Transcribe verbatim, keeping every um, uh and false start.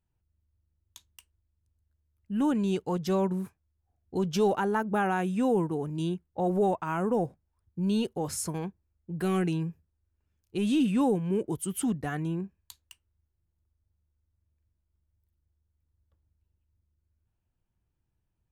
Lónìí Ọjọ́rú, òjò alágbára yóò rọ̀ ní ọwọ́ àárọ̀ ní ọ̀sán ganrin. Èyí yóò mú òtútù dání.